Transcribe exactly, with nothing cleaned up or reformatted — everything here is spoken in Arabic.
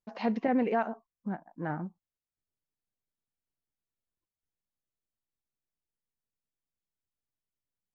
تحبي تعمل ايه؟ نعم.